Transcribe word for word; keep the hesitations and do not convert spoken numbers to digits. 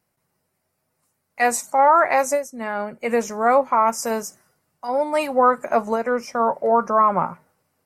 As far as is known, it is Rojas's only work of literature or drama.